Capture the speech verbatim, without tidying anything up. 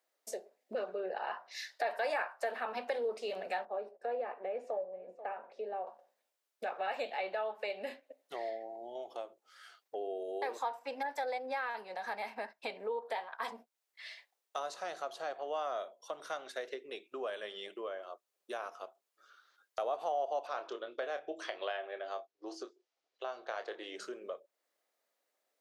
รู้สึกเบื่อเบื่อแต่ก็อยากจะทำให้เป็นรูทีนเหมือนกันเพราะก็อยากได้ทรงตามที่เราแบบว่าเห็นไอดอลเป็นอ๋อครับโอ้แต่คอร์สฟิตน่าจะเล่นยากอยู่นะคะเนี่ยเห็นรูปแต่ละอันอ่าใช่ครับใช่เพราะว่าค่อนข้างใช้เทคนิคด้วยอะไรอย่างงี้ด้วยครับยากครับแต่ว่าพอพอผ่านจุดนั้นไปได้ปุ๊บแข็งแรงเลยนะครับรู้สึกร่างกายจะดีขึ้นแบบ